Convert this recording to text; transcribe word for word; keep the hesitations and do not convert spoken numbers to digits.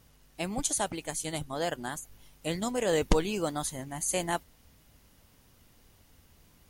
En muchas aplicaciones modernas, el número de polígonos en una escena puede ser variable.